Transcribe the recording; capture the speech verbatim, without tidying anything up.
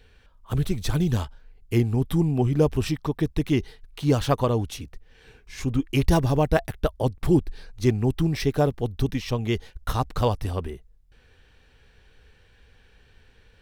আমি ঠিক জানি না এই নতুন মহিলা প্রশিক্ষকের থেকে কি আশা করা উচিত। শুধু এটা ভাবাটা একটা অদ্ভুত যে নতুন শেখার পদ্ধতির সঙ্গে খাপ খাওয়াতে হবে।